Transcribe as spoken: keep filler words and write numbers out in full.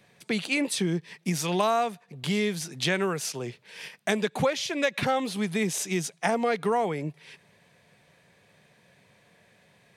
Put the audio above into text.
speak into is love gives generously. And the question that comes with this is, am I growing